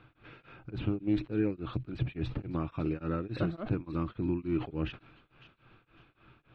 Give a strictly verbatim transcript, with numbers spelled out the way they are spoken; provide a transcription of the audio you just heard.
ეს მინისტერიალზე ხა პრინციპში ეს თემა ახალი არ არის, ეს თემა განხილული იყო